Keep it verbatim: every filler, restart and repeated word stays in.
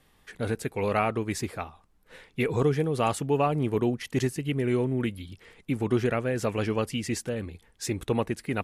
Na řece Colorado vysychá. Je ohroženo zásobování vodou čtyřicet milionů lidí i vodožravé zavlažovací systémy, symptomaticky